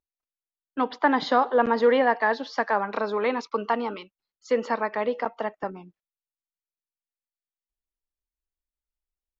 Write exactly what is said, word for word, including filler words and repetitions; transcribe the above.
No obstant això, la majoria de casos s'acaben resolent espontàniament, sense requerir cap tractament.